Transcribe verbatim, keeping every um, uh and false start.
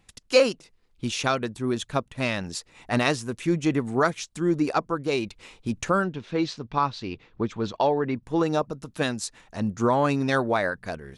gate!" he shouted through his cupped hands, and as the fugitive rushed through the upper gate, he turned to face the posse, which was already pulling up at the fence and drawing their wire cutters.